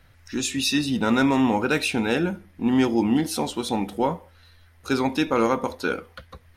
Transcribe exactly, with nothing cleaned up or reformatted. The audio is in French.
Je suis saisi d'un amendement rédactionnel, numéro mille cent soixante-trois, présenté par le rapporteur.